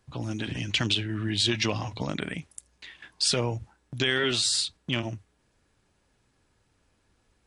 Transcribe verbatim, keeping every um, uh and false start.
alkalinity in terms of your residual alkalinity. So there's, you know,